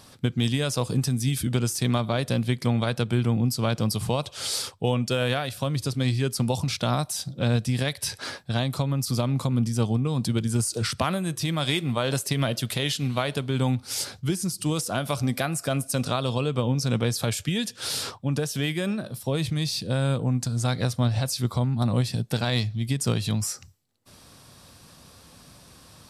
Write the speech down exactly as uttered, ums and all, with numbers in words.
mit Melias auch intensiv über das Thema Weiterentwicklung, Weiterbildung und so weiter und so fort. Und äh, ja, ich freue mich, dass wir hier zum Wochenstart äh, direkt reinkommen, zusammenkommen in dieser Runde und über dieses spannende Thema reden, weil das Thema Education, Weiterbildung, Wissensdurst einfach eine ganz, ganz zentrale Rolle bei uns in der Base fünf spielt. Und deswegen freue ich mich äh, und sage erstmal herzlich willkommen an euch drei. Wie geht's euch, Jungs?